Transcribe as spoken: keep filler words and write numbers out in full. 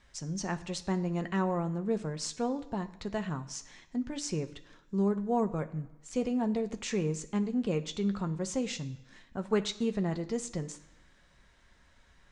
Since, after spending an hour on the river, strolled back to the house and perceived Lord Warburton sitting under the trees and engaged in conversation, of which, even at a distance,